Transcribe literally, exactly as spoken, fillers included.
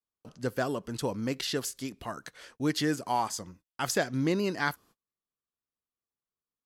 develop into a makeshift skate park, which is awesome. I've sat many an after